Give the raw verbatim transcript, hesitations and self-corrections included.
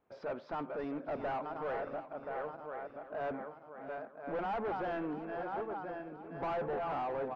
of something about prayer. Um, when I was in Bible college,